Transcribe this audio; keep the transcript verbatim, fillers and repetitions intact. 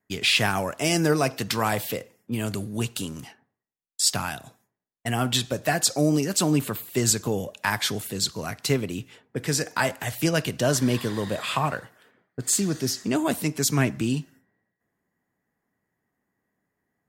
shower, and they're like the dry fit, you know, the wicking style. And I'm just, but that's only, that's only for physical, actual physical activity, because it, I, I feel like it does make it a little bit hotter. Let's see what this, you know who I think this might be?